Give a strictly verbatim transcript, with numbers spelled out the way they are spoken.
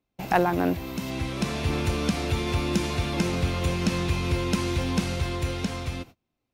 erlangen.